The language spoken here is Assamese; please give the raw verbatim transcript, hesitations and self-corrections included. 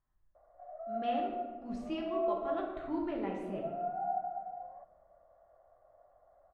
মেম, পুচিয়ে মোৰ কপালত থু পেলাইছে।